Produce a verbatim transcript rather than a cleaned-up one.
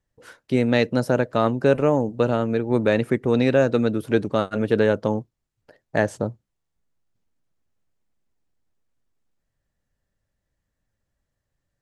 कि मैं इतना सारा काम कर रहा हूँ पर हाँ मेरे को कोई बेनिफिट हो नहीं रहा है, तो मैं दूसरे दुकान में चला जाता हूँ, ऐसा।